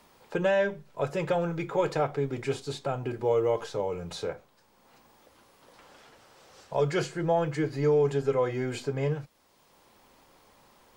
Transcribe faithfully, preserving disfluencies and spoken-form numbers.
For now, I think I'm going to be quite happy with just the standard Weirock silencer. I'll just remind you of the order that I use them in.